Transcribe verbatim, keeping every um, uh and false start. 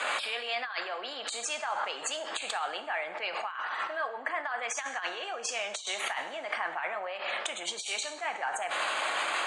学联啊有意直接到北京去找领导人对话。那么我们看到在香港也有一些人持反面的看法，认为这只是学生代表在